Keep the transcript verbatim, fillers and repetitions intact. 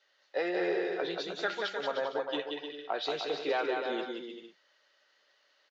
É, a gente não se acostuma, né? Porque a gente é criado aqui